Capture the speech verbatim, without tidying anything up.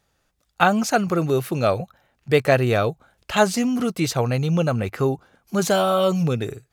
आं सानफ्रोमबो फुंआव बेकारियाव थाजिम रुटि सावनायनि मोनामनायखौ मोजां मोनो।